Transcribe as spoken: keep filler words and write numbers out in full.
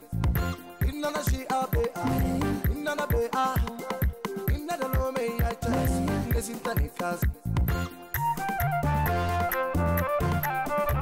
Inna na shi abe a, inna na be a, inna da no me ya chas, nesinta ni kazi.